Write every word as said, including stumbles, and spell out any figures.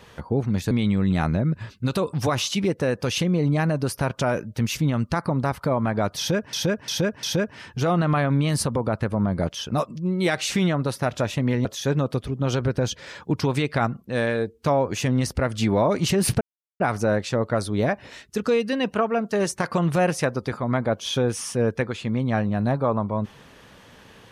myślę, siemieniu lnianym, no to właściwie te, to siemię lniane dostarcza tym świniom taką dawkę omega trzy, trzy, trzy, trzy, że one mają mięso bogate w omega trzy. No jak świniom dostarcza siemię lniane trzy, no to trudno, żeby też u człowieka e, to się nie sprawdziło i się sprawdza. Sprawdza, jak się okazuje. Tylko jedyny problem to jest ta konwersja do tych omega trzy z tego siemienia lnianego, no bo on